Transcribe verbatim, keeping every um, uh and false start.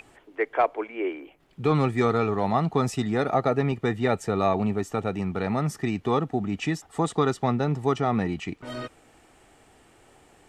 de capul ei. Domnul Viorel Roman, consilier, academic pe viață la Universitatea din Bremen, scriitor, publicist, fost corespondent Vocea Americii.